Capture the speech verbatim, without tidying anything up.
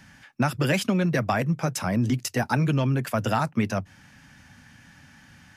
Nach Berechnungen der beiden Parteien liegt der angenommene Quadratmeter